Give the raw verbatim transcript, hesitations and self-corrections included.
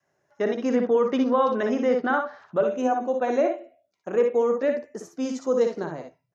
यानी कि reporting verb नहीं देखना, बल्कि हमको पहले रिपोर्टेड स्पीच को देखना है।